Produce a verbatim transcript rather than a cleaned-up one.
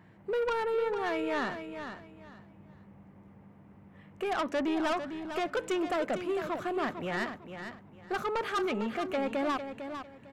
ไม่ว่าได้ยังไงอ่ะแกออกจะดีแล้วแกก็จริงใจกับพี่เขาขนาดเนี้ยแล้วเขามาทำอย่างนี้กับแกแกหลับ